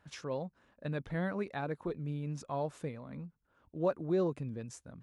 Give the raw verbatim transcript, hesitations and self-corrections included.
natural, and apparently adequate means all failing, what will convince them?